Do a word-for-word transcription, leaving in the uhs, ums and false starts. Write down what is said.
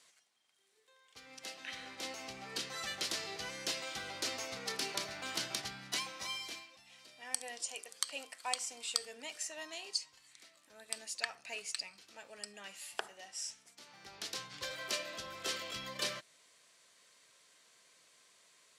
Now I'm going to take the pink icing sugar mix that I made and we're going to start pasting. Might want a knife for this.